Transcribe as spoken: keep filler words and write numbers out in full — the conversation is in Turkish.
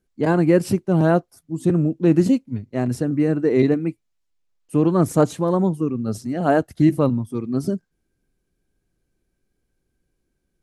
Yani gerçekten hayat bu seni mutlu edecek mi? Yani sen bir yerde eğlenmek zorundan saçmalamak zorundasın ya. Hayat keyif almak zorundasın.